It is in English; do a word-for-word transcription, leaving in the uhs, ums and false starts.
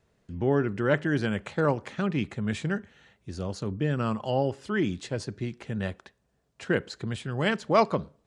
board of directors and a Carroll County commissioner. He's also been on all three Chesapeake Connect trips. Commissioner Wance, welcome.